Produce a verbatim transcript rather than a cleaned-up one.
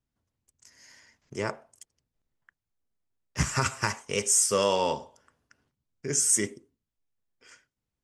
¿Ya? Eso. Sí.